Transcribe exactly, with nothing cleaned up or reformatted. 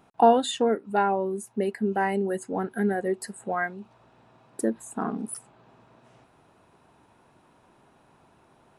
All short vowels may combine with one another to form diphthongs.